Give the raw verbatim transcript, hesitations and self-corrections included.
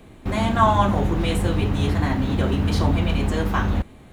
แน่นอนโหคุณเมย์เซอร์วิสดีขนาดนี้เดี๋ยวอิงไปชมให้เมเนเจอร์ฟังเลย